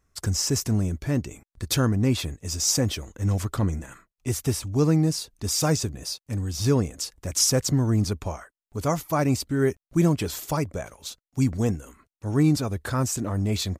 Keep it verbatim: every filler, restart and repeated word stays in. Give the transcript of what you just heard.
consistently impending, determination is essential in overcoming them. It's this willingness, decisiveness, and resilience that sets Marines apart. With our fighting spirit, we don't just fight battles, we win them. Marines are the constant our nation